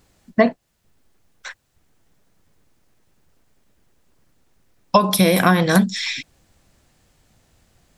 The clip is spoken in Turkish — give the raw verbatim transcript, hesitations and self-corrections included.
Pek- Okey, aynen.